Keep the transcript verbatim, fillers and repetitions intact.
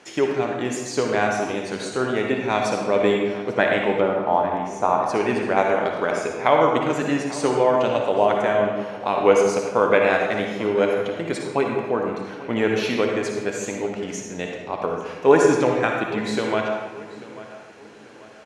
heel powder is so massive and so sturdy, I did have some rubbing with my ankle bone on the side, so it is rather aggressive. However, because it is so large, I thought the lockdown uh, was superb. I didn't have any heel lift, which I think is quite important when you have a shoe like this with a single piece knit upper. The laces don't have to do so much.